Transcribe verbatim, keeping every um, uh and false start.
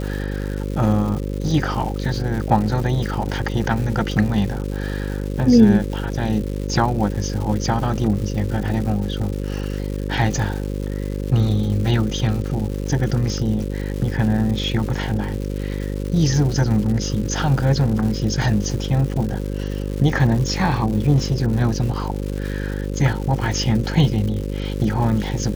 呃艺考，就是广州的艺考，他可以当那个评委的。但是他在教我的时候，教到第五节课，他就跟我说：“孩子，你没有天赋，这个东西你可能学不太来。艺术这种东西，唱歌这种东西是很吃天赋的，你可能恰好运气就没有这么好。这样，我把钱退给你，以后你还是